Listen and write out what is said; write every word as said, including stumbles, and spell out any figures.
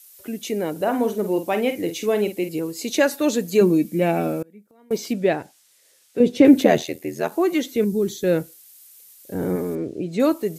включена, да, можно было понять, для чего они это делают. Сейчас тоже делают для рекламы себя. То есть чем чаще ты заходишь, тем больше э, идет,